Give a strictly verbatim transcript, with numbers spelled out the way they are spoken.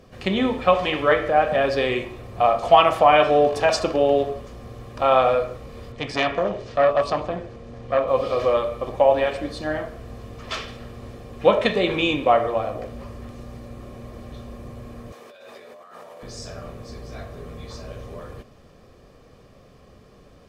Can you help me write that as a uh, quantifiable, testable uh, example of, of something, of, of, of, a, of a quality attribute scenario? What could they mean by reliable? That the alarm always sounds exactly when you set it for.